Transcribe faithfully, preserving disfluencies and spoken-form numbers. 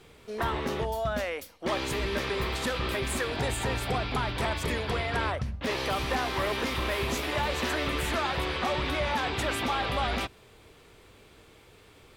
Mountain boy, what's in the big showcase? So this is what my cats do when I pick up that worldly face. The ice cream truck, oh yeah, just my luck.